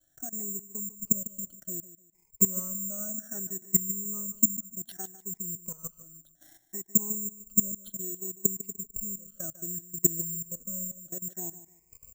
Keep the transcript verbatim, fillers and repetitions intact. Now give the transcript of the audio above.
Currently, the census indicates there are nine hundred nineteen different chapters in a thousand. But my next lecture will be to prepare yourself for Mister Duran's Island and Trust.